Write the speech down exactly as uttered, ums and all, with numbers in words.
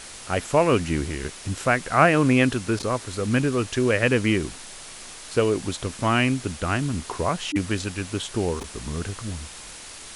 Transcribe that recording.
I followed you here. In fact, I only entered this office a minute or two ahead of you. So it was to find the diamond cross you visited the store of the murdered woman.